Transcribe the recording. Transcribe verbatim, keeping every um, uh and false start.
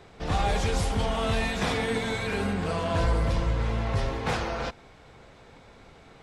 I just wanted you to know